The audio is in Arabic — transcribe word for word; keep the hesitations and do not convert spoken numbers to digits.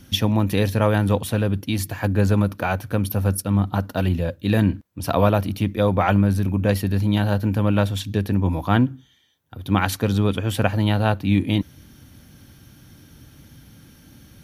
شمونت إيرتراويان زوقسلة بتقيس تحجز متقعت كم استفزما أتقليلة إلن مس أولات إثيوبيا وبعل مزل قداي سدتنياتات تملاسو سدتن بمقان أبت معسكر زوج حسر حنياتات يو إن